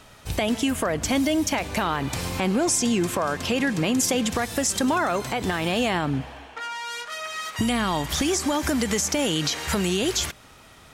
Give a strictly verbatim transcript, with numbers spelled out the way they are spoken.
Thank you for attending TechCon, and we'll see you for our catered main stage breakfast tomorrow at nine a.m. Now, please welcome to the stage from the H